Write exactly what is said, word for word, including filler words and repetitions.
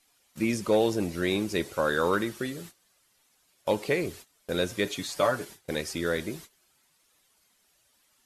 these goals and dreams a priority for you? Okay, then let's get you started. Can I see your I D?